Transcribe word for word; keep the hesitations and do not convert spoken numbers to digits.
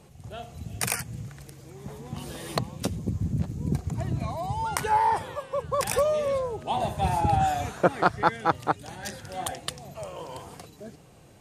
Qualified. Nice flight.